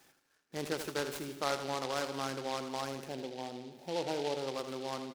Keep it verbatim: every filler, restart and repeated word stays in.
Manchester Better C five to one, Arrival nine to one, Mayan ten to one, Hello High Water eleven to one,